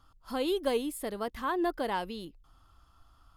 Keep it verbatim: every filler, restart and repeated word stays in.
हईगई सर्वथा न करावी।